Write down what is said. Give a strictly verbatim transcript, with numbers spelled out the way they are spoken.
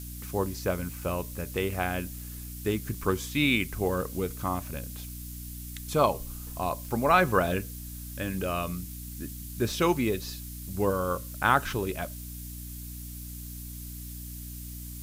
forty-seven felt that they had, they could proceed toward with confidence. So, uh, from what I've read, and um, the, the Soviets were actually at